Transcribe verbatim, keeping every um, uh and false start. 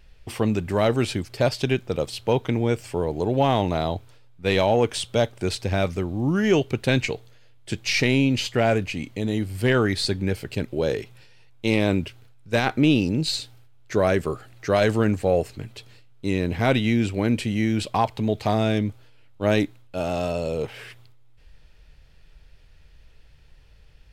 From the drivers who've tested it that I've spoken with for a little while now, they all expect this to have the real potential to change strategy in a very significant way. And that means driver, driver involvement in how to use, when to use, optimal time, right? Uh,